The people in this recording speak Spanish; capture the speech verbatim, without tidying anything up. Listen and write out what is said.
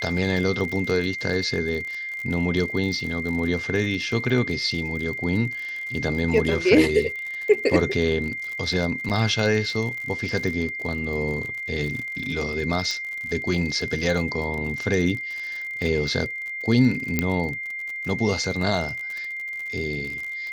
también el otro punto de vista ese de no murió Queen, sino que murió Freddie. Yo creo que sí murió Queen y también Yo murió también. Freddie. Porque, o sea, más allá de eso, vos fíjate que cuando eh, los demás de Queen se pelearon con Freddie, eh, o sea, Queen no, no pudo hacer nada. Eh,